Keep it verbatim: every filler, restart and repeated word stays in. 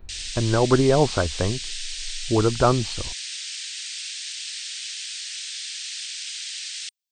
and nobody else, I think, would have done so.